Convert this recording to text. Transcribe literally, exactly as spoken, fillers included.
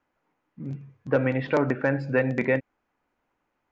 The Minister of Defence then began